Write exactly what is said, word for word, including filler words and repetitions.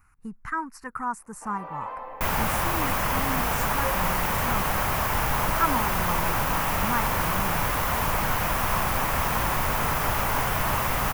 He pounced across the sidewalk and soon the train was struggling in the snow. Come on, Mom, Mike.